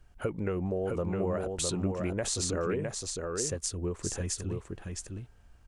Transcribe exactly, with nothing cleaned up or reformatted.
Hope no more Hope than no more absolutely, more absolutely necessary, necessary, said Sir Wilfrid hastily. Sir Wilfrid hastily.